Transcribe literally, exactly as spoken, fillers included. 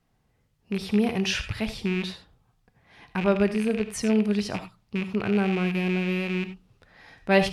nicht mir entsprechend. Aber über diese Beziehung würde ich auch noch ein andermal gerne reden. Weil ich